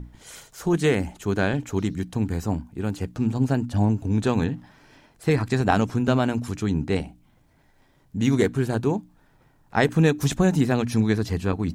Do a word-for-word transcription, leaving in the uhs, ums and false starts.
소재, 조달, 조립, 유통, 배송 이런 제품 생산 정원 공정을 세계 각지에서 나눠 분담하는 구조인데 미국 애플사도 아이폰의 구십 퍼센트 이상을 중국에서 제조하고